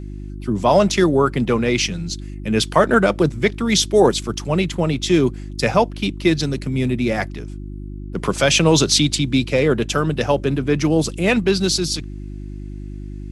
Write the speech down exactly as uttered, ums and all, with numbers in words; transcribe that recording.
through volunteer work and donations, and has partnered up with Victory Sports for twenty twenty-two to help keep kids in the community active. The professionals at C T B K are determined to help individuals and businesses succeed.